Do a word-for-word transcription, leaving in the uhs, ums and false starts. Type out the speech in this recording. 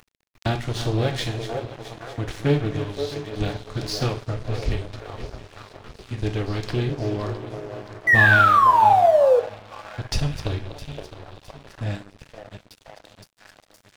Natural selection would favor those that could self-replicate, either directly or by a template. And